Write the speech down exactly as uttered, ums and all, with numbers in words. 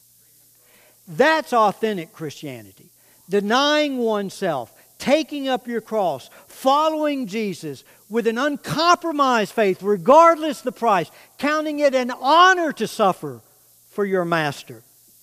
That's authentic Christianity. Denying oneself, taking up your cross, following Jesus with an uncompromised faith, regardless of the price, counting it an honor to suffer for your Master.